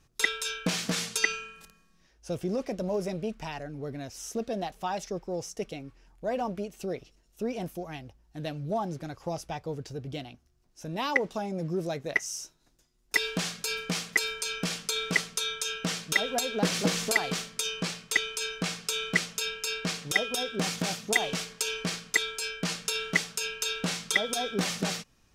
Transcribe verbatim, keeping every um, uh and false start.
So if you look at the Mozambique pattern, we're going to slip in that five-stroke roll sticking right on beat three, three and four end, and then one's going to cross back over to the beginning. So now we're playing the groove like this. Right, right, left, left, right. Right, right, left, left, right. Right, right, left, left.